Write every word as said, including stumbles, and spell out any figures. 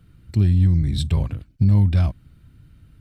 Yumi's daughter, no doubt.